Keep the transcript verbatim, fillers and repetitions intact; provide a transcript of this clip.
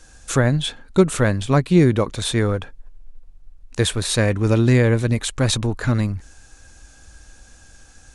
Friends, good friends, like you, Doctor Seward. This was said with a leer of inexpressible cunning.